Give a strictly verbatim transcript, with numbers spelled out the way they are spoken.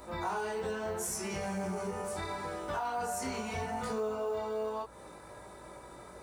I don't see it, I see it go.